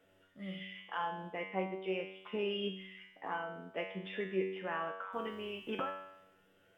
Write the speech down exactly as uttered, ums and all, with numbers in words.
Mm. Um, they pay the G S T, um, they contribute to our economy. 이번